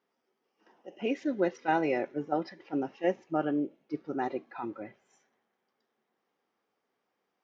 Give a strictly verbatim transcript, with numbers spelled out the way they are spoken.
The Peace of Westphalia resulted from the first modern diplomatic congress.